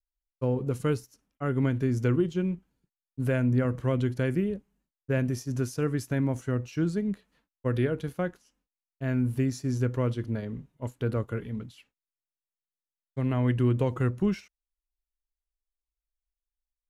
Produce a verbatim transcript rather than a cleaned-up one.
So the first argument is the region, then your project I D, then this is the service name of your choosing for the artifact, and this is the project name of the Docker image. So now we do a Docker push.